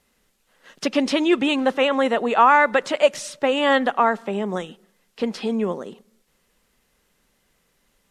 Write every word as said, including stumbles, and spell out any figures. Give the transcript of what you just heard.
to continue being the family that we are, but to expand our family continually.